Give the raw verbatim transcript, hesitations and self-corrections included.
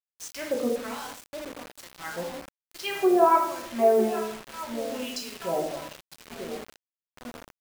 It's difficult for us. Difficult, said Margaret. But if we are preparing, we do go.